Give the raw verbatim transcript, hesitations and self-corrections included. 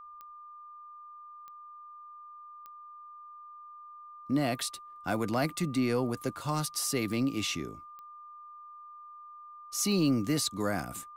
Next, I would like to deal with the cost-saving issue. Seeing this graph,